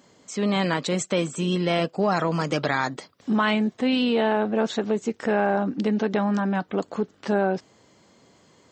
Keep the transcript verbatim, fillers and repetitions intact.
În aceste zile cu aromă de brad. Mai întâi vreau să vă zic că dintotdeauna mi-a plăcut